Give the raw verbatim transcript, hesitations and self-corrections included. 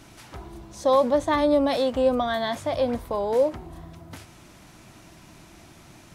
So, basahin nyo maigi yung mga nasa info.